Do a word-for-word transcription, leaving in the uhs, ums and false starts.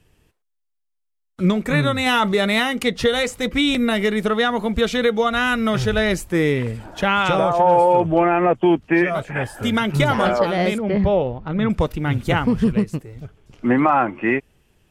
Non credo mm. ne abbia neanche Celeste Pin, che ritroviamo con piacere. Buon anno, Celeste. Ciao. Ciao, Ciao buon anno a tutti. Ciao, ti manchiamo Ciao, almeno un po'. Almeno un po' ti manchiamo, Celeste. Mi manchi?